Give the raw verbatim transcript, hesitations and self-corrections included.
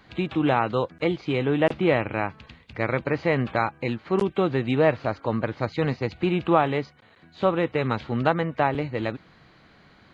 titulado El cielo y la tierra, que representa el fruto de diversas conversaciones espirituales sobre temas fundamentales de la vida.